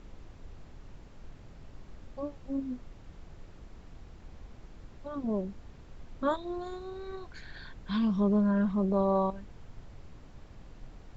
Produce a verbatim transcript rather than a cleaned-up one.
うんうん。うん。ああ、なるほどなるほど。